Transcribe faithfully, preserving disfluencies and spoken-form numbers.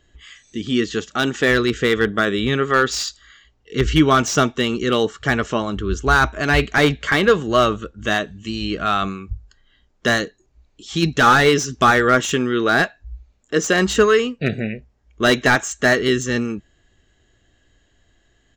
He is just unfairly favored by the universe. If he wants something, it'll kind of fall into his lap. And I, I kind of love that the um, that he dies by Russian roulette, essentially. Mm-hmm. Like that's that is in